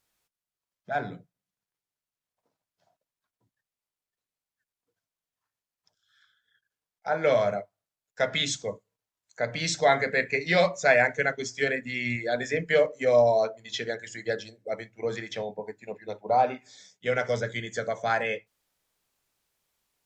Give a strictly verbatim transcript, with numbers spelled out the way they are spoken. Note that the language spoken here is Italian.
Bello. Allora, capisco, capisco anche perché io, sai, è anche una questione di, ad esempio, io mi dicevi anche sui viaggi avventurosi, diciamo un pochettino più naturali, io è una cosa che ho iniziato a fare